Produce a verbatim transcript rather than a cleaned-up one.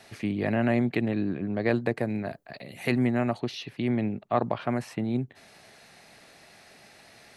فيه. يعني أنا يمكن ال- المجال ده كان حلمي إن أنا أخش فيه من أربع خمس سنين.